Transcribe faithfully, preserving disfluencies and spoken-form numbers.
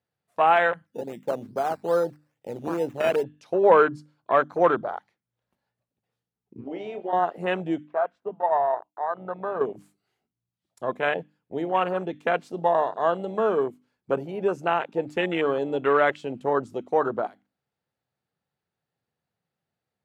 fire, then he comes backwards, and he is headed towards our quarterback. We want him to catch the ball on the move, okay? We want him to catch the ball on the move, but he does not continue in the direction towards the quarterback.